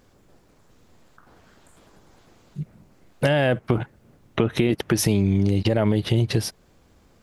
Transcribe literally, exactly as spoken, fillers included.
É, por- porque, tipo assim, geralmente a gente